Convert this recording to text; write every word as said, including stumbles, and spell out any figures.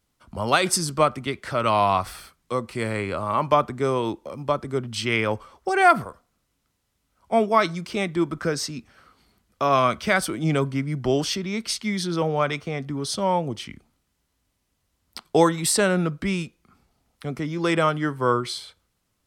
My lights is about to get cut off. Okay, uh, I'm about to go. I'm about to go to jail. Whatever. On why you can't do it because he, uh, cats will, you know, give you bullshitty excuses on why they can't do a song with you. Or you send them the beat. Okay, you lay down your verse.